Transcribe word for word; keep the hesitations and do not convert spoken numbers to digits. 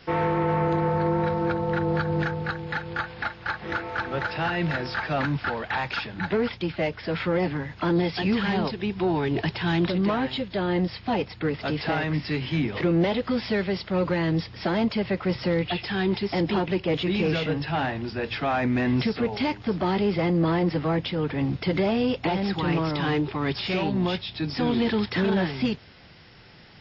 The time has come for action. Birth defects are forever, unless you help. A time to be born, a time to die. The March of Dimes fights birth defects. A time to heal. Through medical service programs, scientific research, a time to speak, and public education. These are the times that try men's souls. To protect the bodies and minds of our children, today and tomorrow. That's why it's time for a change. So much to do. So little time. We must see